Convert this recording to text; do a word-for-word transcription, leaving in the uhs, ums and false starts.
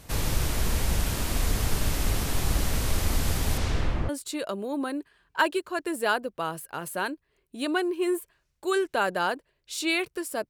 منٛز چھِ عموٗمَن اکہِ کھۄتہٕ زِیٛادٕ پاس آسان، یِمن ہٕنٛز کُل تعداد شیٹھ تہٕ ستتھ۔